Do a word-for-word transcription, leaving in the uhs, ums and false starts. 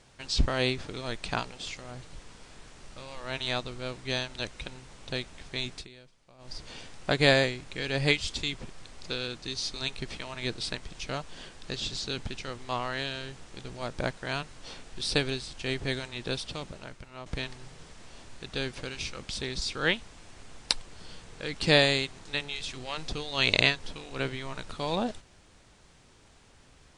spray for like Counter-Strike or any other Valve game that can take V T F files. Okay, go to H T T P the this link if you want to get the same picture. It's just a picture of Mario with a white background. Just save it as a JPEG on your desktop and open it up in Adobe Photoshop C S three. Okay, then use your one tool or your ant tool, whatever you want to call it.